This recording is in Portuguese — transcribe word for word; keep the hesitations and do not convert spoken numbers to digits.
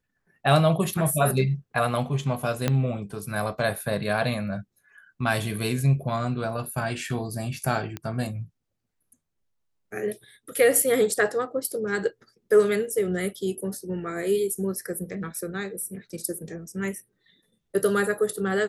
Ela não costuma Passando. fazer, ela não costuma fazer muitos, né? Ela prefere a arena, mas de vez em quando ela faz shows em estágio também. Olha, porque assim, a gente tá tão acostumada, pelo menos eu, né, que consumo mais músicas internacionais, assim, artistas internacionais, eu tô mais acostumada